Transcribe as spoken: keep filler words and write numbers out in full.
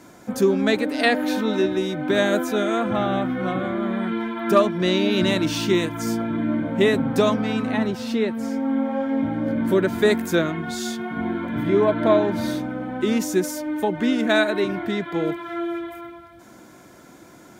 To make it actually better. Don't mean any shit. It don't mean any shit. For the victims, you oppose ISIS for beheading people.